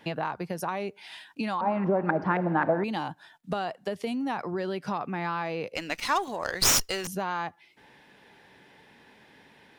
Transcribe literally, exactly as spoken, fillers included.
of that because I, you know, I enjoyed my time in that arena. But the thing that really caught my eye in the cow horse is that